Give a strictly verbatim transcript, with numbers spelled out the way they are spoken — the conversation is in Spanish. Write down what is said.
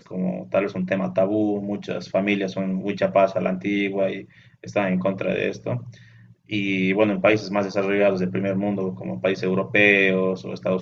como tal vez un tema tabú, muchas familias son muy chapadas a la antigua y están en contra de esto. Y bueno, en países más desarrollados del primer mundo, como países europeos o Estados